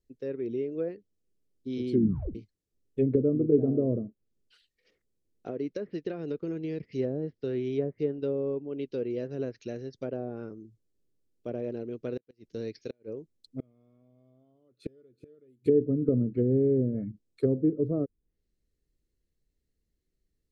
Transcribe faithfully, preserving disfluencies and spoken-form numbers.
bilingüe y, Sí. y ¿Y en qué te andas dedicando complicado. ahora? Ahorita estoy trabajando con la universidad, estoy haciendo monitorías a las clases para, para ganarme un par de pesitos extra, bro. Ah, chévere, chévere. ¿Y qué? Cuéntame, ¿qué, qué opinas? O sea,